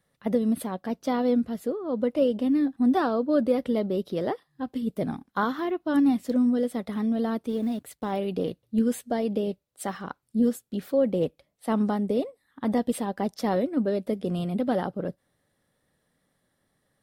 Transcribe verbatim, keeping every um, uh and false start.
අද මෙම සාකච්ඡාවෙන් පසු ඔබට ඒ ගැන හොඳ අවබෝධයක් ලැබෙයි කියලා අපි හිතනවා. ආහාර පාන ඇසුරුම් වල සටහන් වෙලා තියෙන expiry date, use by date සහ use before date සම්බන්ධයෙන් අද අපි සාකච්ඡාවෙන් ඔබ වෙත ගෙනෙන්නට බලාපොරොත්තු